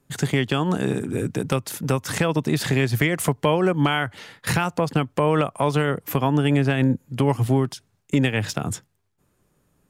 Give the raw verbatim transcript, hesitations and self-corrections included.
Geert-Jan, uh, dat, dat geld dat is gereserveerd voor Polen, maar gaat pas naar Polen als er veranderingen zijn doorgevoerd in de rechtsstaat.